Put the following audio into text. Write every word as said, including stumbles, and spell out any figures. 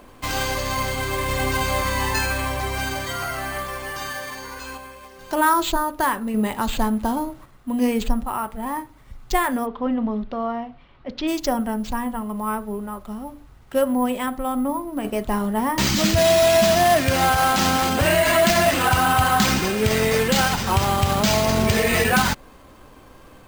กล่าวสาวตามีแม่อาสามเต้ามึงเงยสัมผัสละจ้าโนคุยหนุ่มตัวจีจอนรำไส้รังละมอยบุญนก็เกิดมวยอัปลอนุ่งไม่แก่เต่าละมึงเงยระเงยระมึงเงยระอ๋อเงยระ